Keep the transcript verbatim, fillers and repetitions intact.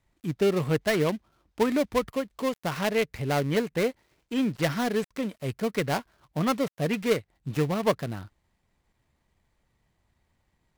ᱤᱛᱟᱹ ᱨᱚᱦᱚᱭ ᱛᱟᱭᱚᱢ ᱯᱳᱭᱞᱳ ᱯᱚᱴᱠᱚᱡ ᱠᱚ ᱥᱟᱦᱟᱨ ᱨᱮ ᱴᱷᱮᱞᱟᱣ ᱧᱮᱞᱛᱮ ᱤᱧ ᱡᱟᱦᱟᱸ ᱨᱟᱹᱥᱠᱟᱹᱧ ᱟᱹᱭᱠᱟᱹᱣ ᱠᱮᱫᱟ ᱚᱱᱟ ᱫᱚ ᱥᱟᱹᱨᱤᱜᱮ ᱡᱚᱵᱟᱵ ᱟᱠᱟᱱᱟ ᱾